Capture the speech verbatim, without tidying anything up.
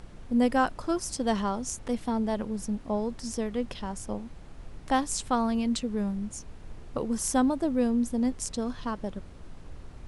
When they got close to the house, they found that it was an old deserted castle, fast falling into ruins, but with some of the rooms in it still habitable.